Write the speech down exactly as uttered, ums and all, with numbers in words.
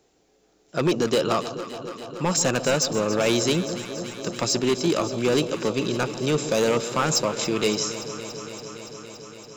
Amid the deadlock, more senators were raising the possibility of merely approving enough new federal funds for a few days.